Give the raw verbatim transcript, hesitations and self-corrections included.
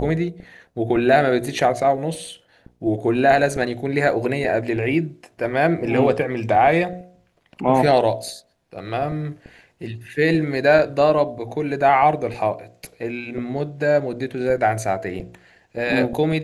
كوميدي، وكلها ما بتزيدش على ساعة ونص، وكلها لازم أن يكون ليها أغنية قبل العيد، تمام، اللي هو امم. تعمل دعاية، اه. وفيها رقص، تمام. الفيلم ده ضرب بكل ده عرض الحائط، المدة مدته زاد عن ساعتين. آه امم. كوميدي.